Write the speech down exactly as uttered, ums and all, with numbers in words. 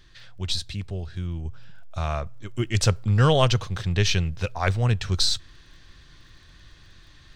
which is people who, uh, it, it's a neurological condition that I've wanted to explore